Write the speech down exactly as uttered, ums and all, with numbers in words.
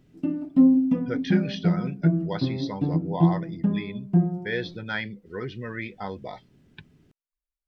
Her tombstone at Boissy-Saint-Avoire, Yvelines, bears the name Rosemary Alba.